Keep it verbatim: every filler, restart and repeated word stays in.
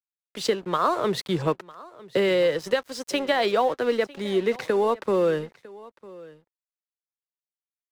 specielt meget om skihop. Øh, så derfor så tænkte jeg, at i år, der vil jeg blive lidt klogere på... Øh,